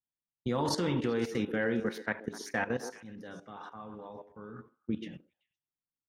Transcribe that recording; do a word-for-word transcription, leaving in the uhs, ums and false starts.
He also enjoys a very respected status in the Bahawalpur region.